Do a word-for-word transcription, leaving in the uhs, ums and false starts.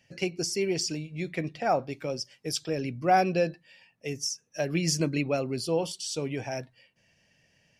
take this seriously, you can tell because it's clearly branded, it's uh, reasonably well resourced. So you had